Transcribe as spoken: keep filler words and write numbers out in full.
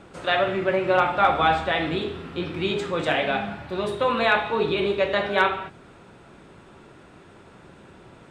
Subscriber भी बढ़ेंगे और आपका वॉच टाइम भी इंक्रीज हो जाएगा। तो दोस्तों मैं आपको ये नहीं कहता कि आप